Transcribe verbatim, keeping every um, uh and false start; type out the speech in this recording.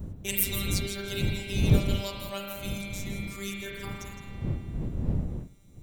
Influencers are getting paid a little upfront fee to create their content.